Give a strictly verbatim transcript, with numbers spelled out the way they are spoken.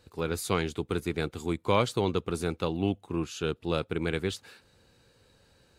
Declarações do presidente Rui Costa, onde apresenta lucros pela primeira vez.